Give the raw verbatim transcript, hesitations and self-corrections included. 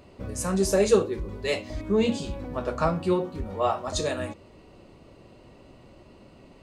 さんじゅっさい以上ということで、雰囲気、また環境っていうのは間違いない。